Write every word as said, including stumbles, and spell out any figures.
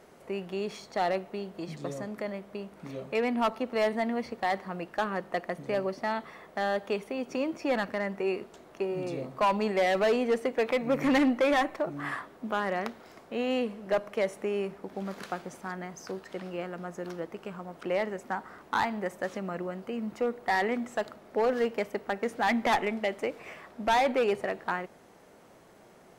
ते गेश चारक बी गेश पसंद करने बी इवन हॉकी प्लेयर्स आनी वो शिकायत हम इक्का हद तक हस्ती अगोशा कैसे ये चेंज किया ना करते कि कौमी लेवल जैसे क्रिकेट में करते या तो बहरहाल ये गप के हस्ते हुकूमत पाकिस्तान है सोच करेंगे लम्हा ज़रूरत है कि हम प्लेयर्स दस्ता आइन दस्ता से मरुअनते इंचो टैलेंट सक बोल रही कैसे पाकिस्तान टैलेंट अच्छे बाय दे ये सरकार